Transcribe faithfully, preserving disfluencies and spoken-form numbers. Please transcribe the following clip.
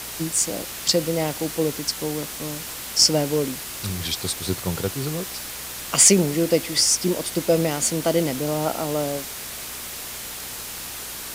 více před nějakou politickou jako svévolí. Můžeš to zkusit konkretizovat? Asi můžu, teď už s tím odstupem, já jsem tady nebyla, ale